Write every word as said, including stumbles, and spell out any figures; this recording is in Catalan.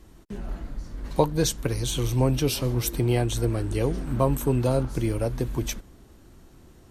Poc després els monjos agustinians de Manlleu van fundar el priorat de Puigverd.